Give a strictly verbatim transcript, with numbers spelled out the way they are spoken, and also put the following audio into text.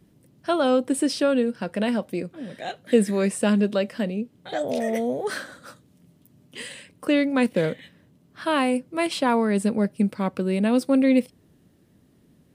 Hello, this is Shonu. How can I help you? Oh my god. His voice sounded like honey. Oh. Clearing my throat. Hi, my shower isn't working properly and I was wondering if